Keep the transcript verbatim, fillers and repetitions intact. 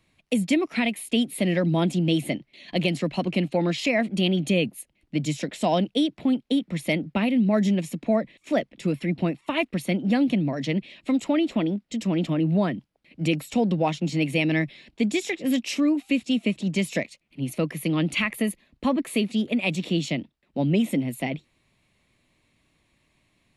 is Democratic State Senator Monty Mason against Republican former Sheriff Danny Diggs. The district saw an eight point eight percent Biden margin of support flip to a three point five percent Youngkin margin from twenty twenty to twenty twenty-one. Diggs told the Washington Examiner the district is a true fifty fifty district, and he's focusing on taxes, public safety, and education, while Mason has said